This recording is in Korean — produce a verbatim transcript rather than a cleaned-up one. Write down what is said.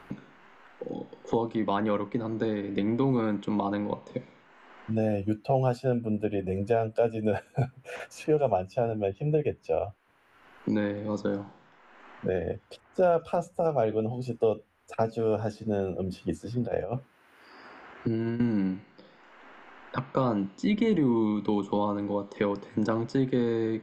어, 구하기 많이 어렵긴 한데 냉동은 좀 많은 것 같아요. 네, 유통하시는 분들이 냉장까지는 수요가 많지 않으면 힘들겠죠. 네, 맞아요. 네, 피자, 파스타 말고는 혹시 또 자주 하시는 음식 있으신가요? 음, 약간 찌개류도 좋아하는 것 같아요. 된장찌개